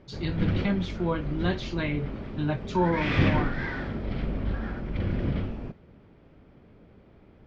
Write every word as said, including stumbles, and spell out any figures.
in the Chelmsford Lechlade electoral ward.